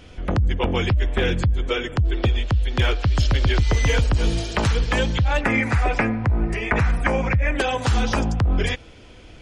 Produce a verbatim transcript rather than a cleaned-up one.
Ты попали, как я одет, далеко ты мне не, ты не отличный, нет, нет, нет, нет, я не мажет, меня все время мажет.